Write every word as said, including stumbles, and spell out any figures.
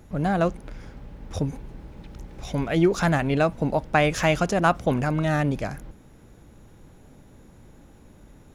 หัวหน้าแล้วผมผมอายุขนาดนี้แล้วผมออกไปใครเขาจะรับผมทำงานอีกอะ